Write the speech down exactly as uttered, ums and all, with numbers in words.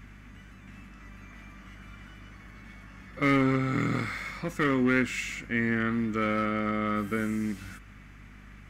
Uh, I'll throw a wish, and uh, then